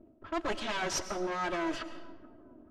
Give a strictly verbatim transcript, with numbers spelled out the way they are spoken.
public has a lot of